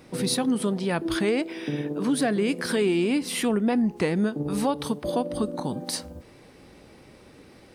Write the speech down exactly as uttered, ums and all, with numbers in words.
Les professeurs nous ont dit après, vous allez créer sur le même thème votre propre conte.